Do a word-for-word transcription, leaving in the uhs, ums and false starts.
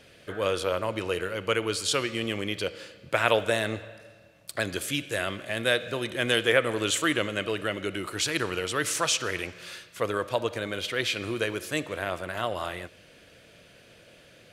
It was, uh, and I'll be later, but it was the Soviet Union. We need to battle then and defeat them, and that Billy, and they had no religious freedom, and then Billy Graham would go do a crusade over there. It was very frustrating for the Republican administration, who they would think would have an ally.